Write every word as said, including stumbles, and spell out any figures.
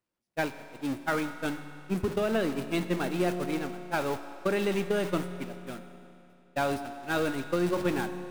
fiscal Catherine Harrington imputó a la dirigente María Corina Machado por el delito de conspiración, tipificado y sancionado en el Código Penal.